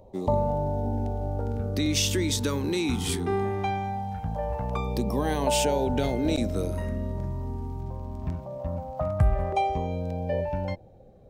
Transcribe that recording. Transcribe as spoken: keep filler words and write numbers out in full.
These streets don't need you. The ground show don't neither.